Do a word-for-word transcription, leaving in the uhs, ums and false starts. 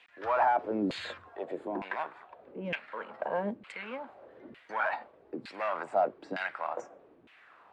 What happens if you fall in love? You don't believe that, do you? What? It's love. It's not Santa Claus.